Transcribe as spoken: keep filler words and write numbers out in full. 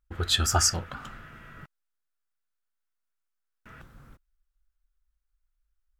心地よさそう。